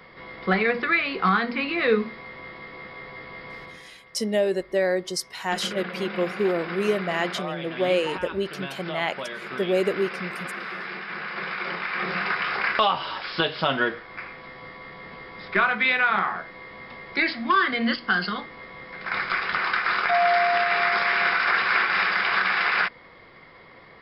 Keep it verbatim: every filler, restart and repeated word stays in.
Player three, on to you. To know that there are just passionate people who are reimagining the way that we can connect, the way that we can... Oh, six hundred. It's gotta be an R. There's one in this puzzle.